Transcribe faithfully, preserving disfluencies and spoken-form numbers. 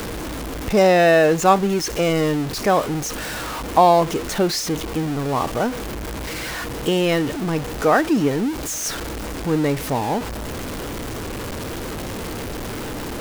uh, zombies and skeletons all get toasted in the lava. And my guardians, when they fall,